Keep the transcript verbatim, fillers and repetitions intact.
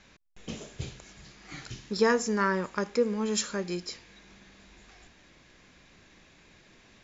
я знаю а ты можешь ходить